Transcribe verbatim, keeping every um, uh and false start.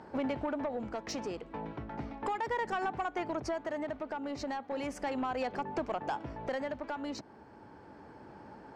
ുവിന്റെ കുടുംബവും കക്ഷി ചേരും. കൊടകര കള്ളപ്പണത്തെക്കുറിച്ച് തെരഞ്ഞെടുപ്പ് കമ്മീഷന് പോലീസ് കൈമാറിയ കത്ത് പുറത്ത്. തെരഞ്ഞെടുപ്പ് കമ്മീഷൻ